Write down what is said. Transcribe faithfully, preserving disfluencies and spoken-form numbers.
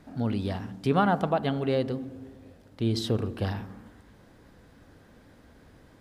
mulia. Di mana tempat yang mulia itu? Di surga.